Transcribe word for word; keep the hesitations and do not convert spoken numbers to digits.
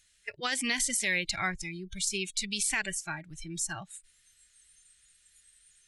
It was necessary to Arthur, you perceive, to be satisfied with himself.